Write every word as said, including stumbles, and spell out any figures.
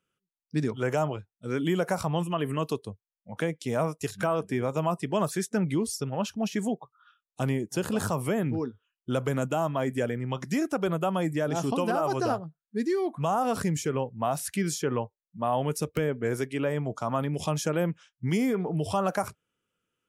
בדיוק. לגמרי. אז לי לקח המון זמן לבנות אותו, אוקיי? כי אז תחקרתי, ואז אמרתי, בוא, סיסטם גיוס זה ממש כמו שיווק. אני צריך לכוון לבן אדם האידיאלי, אני מגדיר את הבן אדם האידיאלי שהוא טוב לעבודה. בדיוק. מה הערכים שלו, מה הסקילס שלו, מה הוא מצפה, באיזה גילאים הוא, כמה אני מוכן לשלם, מי מוכן לקחת